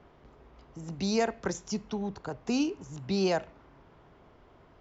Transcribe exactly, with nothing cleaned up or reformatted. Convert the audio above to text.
сбер проститутка ты сбер